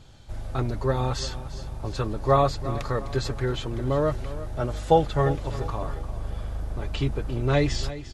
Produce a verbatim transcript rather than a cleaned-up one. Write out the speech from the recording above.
and the grass until the grass and the curb disappears from the mirror and a full turn of the car. Now keep it nice